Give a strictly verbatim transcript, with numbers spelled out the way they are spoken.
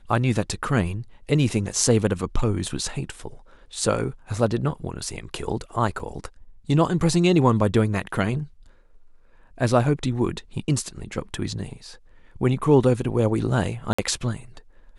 I knew that to Crane, anything that savoured of a pose was hateful, so, as I did not want to see him killed, I called, "You're not impressing anyone by doing that, Crane." As I hoped he would, he instantly dropped to his knees. When he crawled over to where we lay, I explained.